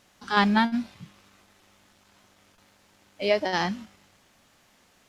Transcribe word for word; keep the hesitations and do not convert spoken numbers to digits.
makanan, iya kan?